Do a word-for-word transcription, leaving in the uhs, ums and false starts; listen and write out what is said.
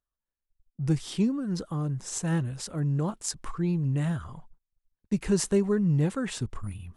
The humans on Sanus are not supreme now because they were never supreme.